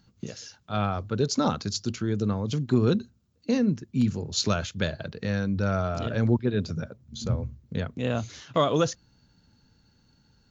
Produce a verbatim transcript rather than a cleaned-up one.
Yes. Uh, but it's not. It's the tree of the knowledge of good and evil slash bad. And uh, yeah. and we'll get into that. So, yeah. Yeah. All right. Well, let's